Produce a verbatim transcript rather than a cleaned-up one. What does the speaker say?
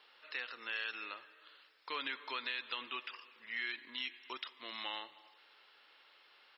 éternelle qu'on ne connaît dans d'autres lieux ni autres moments.